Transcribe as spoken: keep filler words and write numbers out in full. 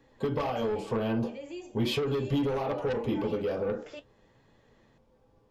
Goodbye, old friend. We sure did beat a lot of poor people together.